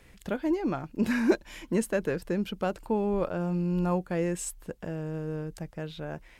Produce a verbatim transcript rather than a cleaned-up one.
Trochę nie ma. Niestety, w tym przypadku um, nauka jest e, taka, że